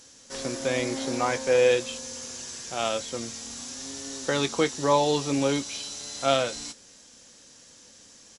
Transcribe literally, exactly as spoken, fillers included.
Some things, some knife edge, uh, some fairly quick rolls and loops. Uh,